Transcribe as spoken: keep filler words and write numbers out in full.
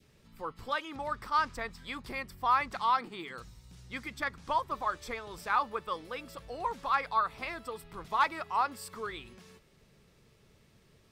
for plenty more content you can't find on here. You can check both of our channels out with the links or by our handles provided on screen.